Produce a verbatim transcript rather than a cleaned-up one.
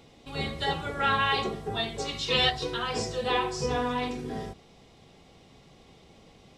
With the bride, went to church, I stood outside.